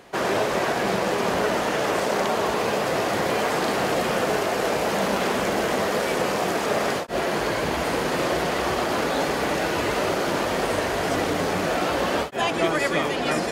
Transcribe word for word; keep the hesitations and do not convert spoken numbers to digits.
Thank you for everything you do.